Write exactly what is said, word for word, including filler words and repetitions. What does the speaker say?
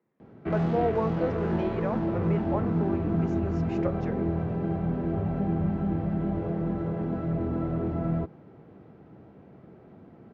but more workers were laid off amid ongoing business restructuring.